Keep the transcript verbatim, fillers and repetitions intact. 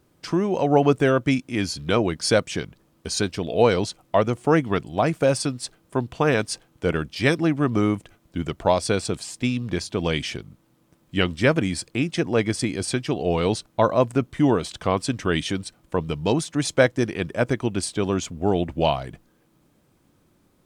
True aromatherapy is no exception. Essential oils are the fragrant life essence from plants that are gently removed through the process of steam distillation. Youngevity's Ancient Legacy essential oils are of the purest concentrations from the most respected and ethical distillers worldwide.